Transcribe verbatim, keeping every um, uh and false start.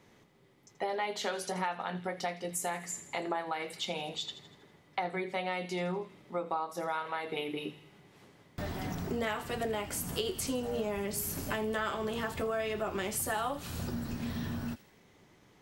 Then I chose to have unprotected sex, and my life changed. Everything I do revolves around my baby. Now for the next eighteen years, I not only have to worry about myself,